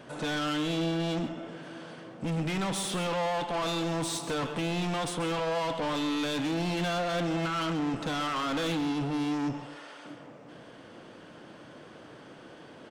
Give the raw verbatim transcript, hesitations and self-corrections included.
نستعين اهدنا الصراط المستقيم صراط الذين أنعمت عليهم